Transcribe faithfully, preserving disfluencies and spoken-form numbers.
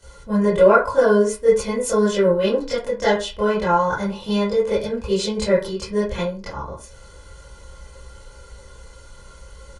When the door closed, the tin soldier winked at the Dutch boy doll and handed the imitation turkey to the penny dolls.